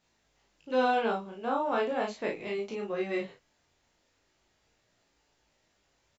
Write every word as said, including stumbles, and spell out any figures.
no no no now I don't expect anything about you eh